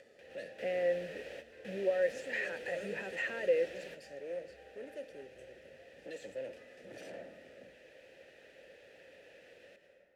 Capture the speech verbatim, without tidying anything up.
and you are you have had it.